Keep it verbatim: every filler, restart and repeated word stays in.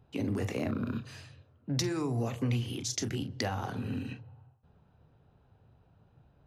with him. Do what needs to be done.